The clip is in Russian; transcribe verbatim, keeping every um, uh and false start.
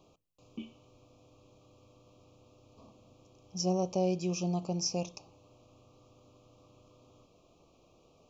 золотая дюжина концерт